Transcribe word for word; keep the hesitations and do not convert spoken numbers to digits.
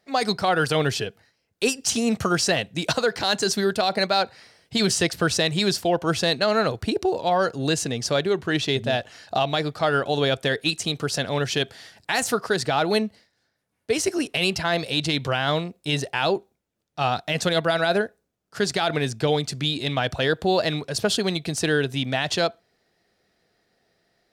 Michael Carter's ownership, eighteen percent. The other contests we were talking about, he was six percent. He was four percent. No, no, no. People are listening. So I do appreciate that. Uh, Michael Carter all the way up there, eighteen percent ownership. As for Chris Godwin, basically anytime A J Brown is out, uh, Antonio Brown rather, Chris Godwin is going to be in my player pool. And especially when you consider the matchup